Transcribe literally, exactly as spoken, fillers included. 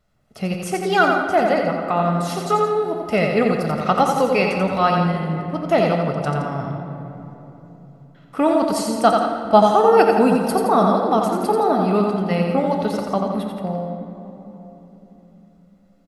되게 특이한 호텔들? 약간 수중 호텔 이런 거 있잖아. 바닷속에 들어가 있는 호텔 이런 거 있잖아. 그런 것도 진짜 막 하루에 거의 이천만 원? 막 삼천만 원 이러던데 그런 것도 진짜 가보고 싶어.